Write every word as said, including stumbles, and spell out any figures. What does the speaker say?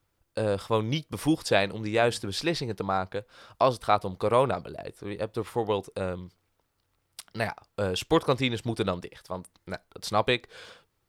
uh, gewoon niet bevoegd zijn om de juiste beslissingen te maken als het gaat om coronabeleid. Je hebt er bijvoorbeeld, um, nou ja, uh, sportkantines moeten dan dicht. Want, nou, dat snap ik.